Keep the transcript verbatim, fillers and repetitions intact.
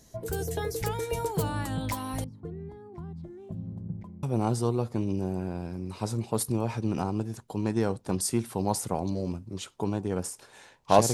انا عايز اقول لك ان ان حسن حسني واحد من اعمدة الكوميديا والتمثيل في مصر عموما، مش الكوميديا بس. شارك حصل.